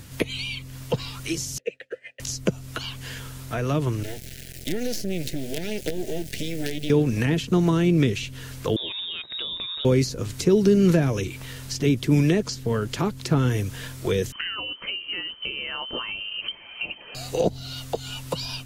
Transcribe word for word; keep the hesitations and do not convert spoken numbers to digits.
These cigarettes. I love them. You're listening to Y O O P Radio, National Mind Mish, the voice of Tilden Valley. Stay tuned next for Talk Time with...